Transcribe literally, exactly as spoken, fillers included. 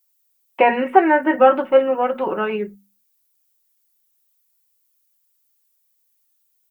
كان لسه منزل برضو فيلم برضو قريب.